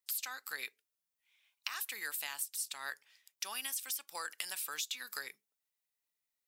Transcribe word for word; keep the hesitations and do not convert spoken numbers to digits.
Start group. After your fast start, join us for support in the first year group.